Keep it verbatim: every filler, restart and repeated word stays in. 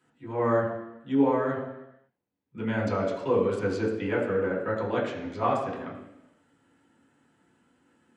You are, you are. The man's eyes closed as if the effort at recollection exhausted him.